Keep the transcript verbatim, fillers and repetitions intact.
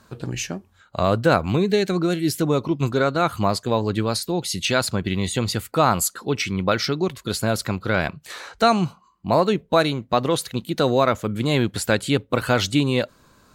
Что там еще? А, да, мы до этого говорили с тобой о крупных городах, Москва, Владивосток, сейчас мы перенесемся в Канск, очень небольшой город в Красноярском крае. Там молодой парень, подросток Никита Уваров, обвиняемый по статье «Прохождение